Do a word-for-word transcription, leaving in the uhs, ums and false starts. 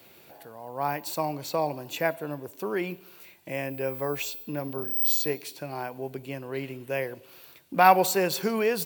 All right, Song of Solomon, chapter number three and uh, verse number six tonight. We'll begin reading there. The Bible says, "Who is